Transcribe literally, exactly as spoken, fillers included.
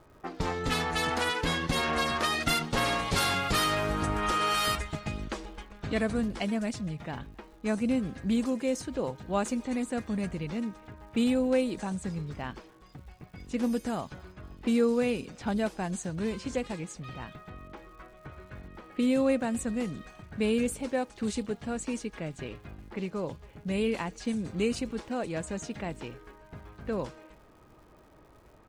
여러분 안녕하십니까? 여기는 미국의 수도 워싱턴에서 보내드리는 브이오에이 방송입니다. 지금부터 브이오에이 저녁 방송을 시작하겠습니다. 브이오에이 방송은 매일 새벽 두 시부터 세 시까지, 그리고 매일 아침 네 시부터 여섯 시까지, 또